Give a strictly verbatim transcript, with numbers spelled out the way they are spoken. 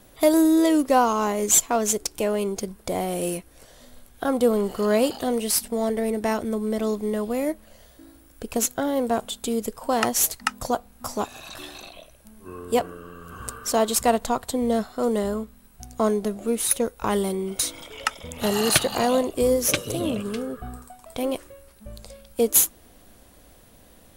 Hello guys, how is it going today? I'm doing great. I'm just wandering about in the middle of nowhere because I'm about to do the quest Cluck Cluck. Yep. So I just gotta talk to Nahono on the Rooster Island. And Rooster Island is dang, dang it. It's